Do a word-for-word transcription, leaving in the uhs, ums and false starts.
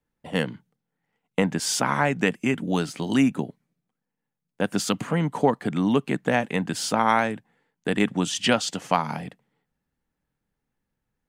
him and decide that it was legal, that the Supreme Court could look at that and decide that it was justified,